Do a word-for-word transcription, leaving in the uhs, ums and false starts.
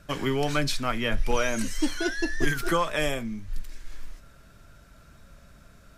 We won't mention that yet, but um, we've got um,